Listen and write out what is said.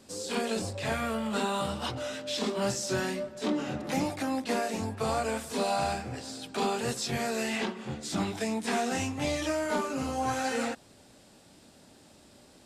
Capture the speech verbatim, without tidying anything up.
Sweet as caramel, she's my saint. Think I'm getting butterflies, but it's really something telling me to run away.